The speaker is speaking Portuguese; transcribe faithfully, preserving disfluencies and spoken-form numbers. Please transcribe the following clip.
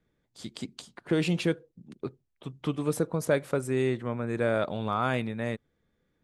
Que, que, que que hoje em dia tu- tudo você consegue fazer de uma maneira online, né?